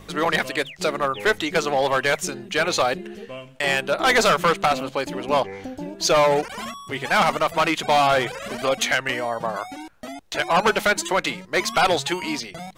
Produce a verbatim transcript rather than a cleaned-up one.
because we only have to get seven hundred fifty because of all of our deaths in genocide, and uh, I guess our first pacifist playthrough as well. So we can now have enough money to buy the Temmie armor. Te armor defense twenty makes battles too easy.